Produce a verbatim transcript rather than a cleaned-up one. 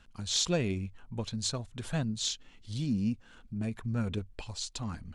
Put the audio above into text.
I slay but in self-defence, ye make murder pastime.